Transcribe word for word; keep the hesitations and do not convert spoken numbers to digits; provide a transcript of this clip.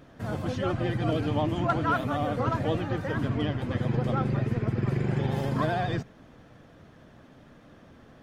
खुशी होती है कि नौजवानों को जो है ना पॉजिटिव सरगर्मियाँ करने का मौका मिलता है। तो मैं इस